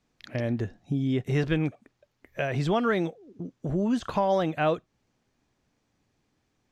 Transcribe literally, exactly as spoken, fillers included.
And he has been, uh, he's wondering who's calling out